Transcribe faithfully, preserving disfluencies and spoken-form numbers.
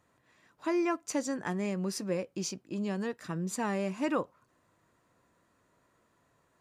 활력 찾은 아내의 모습에 이십이 년을 감사의 해로